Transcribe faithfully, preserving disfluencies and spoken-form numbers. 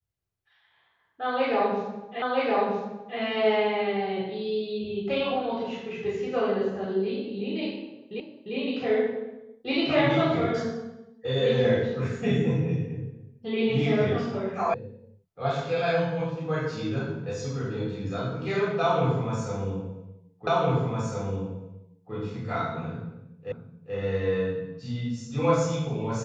Não, legal. Não, legal. É, e tem algum outro tipo de pesquisa além dessa Li- Line- Li- Lineker? A Lineker é cantor, Likert. né? É... Likert. Lineker é Likert. cantor. Eu acho que ela é um ponto de partida, é super bem utilizado, porque ela dá uma informação, dá uma informação codificada, né? É, de, de um a cinco, um a